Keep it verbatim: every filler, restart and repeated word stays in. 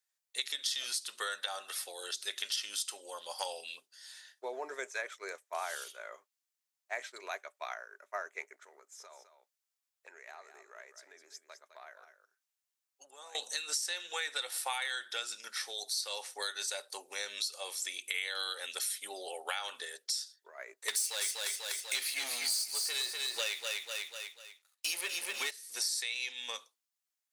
It can choose to burn down the forest. It can choose to warm a home. Well, I wonder if it's actually a fire, though. Actually, like a fire. A fire can't control itself in reality, right? So maybe it's like a fire. Well, in the same way that a fire doesn't control itself, where it is at the whims of the air and the fuel around it. Right. It's like, like, like, like if you look at it, like, like, like, like, like, even, even with the same